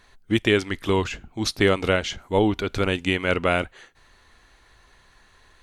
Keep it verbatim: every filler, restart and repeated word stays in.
Vitéz Miklós, Huszti András, Vault ötvenegy Gamer Bar,